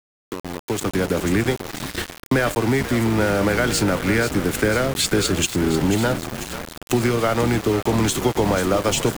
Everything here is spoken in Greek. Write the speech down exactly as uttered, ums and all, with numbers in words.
τον Κώστα Τριανταφυλλίδη, με αφορμή την μεγάλη συναυλία τη Δευτέρα στις τέσσερις του μήνα που διοργανώνει το Κομμουνιστικό Κόμμα Ελλάδας στο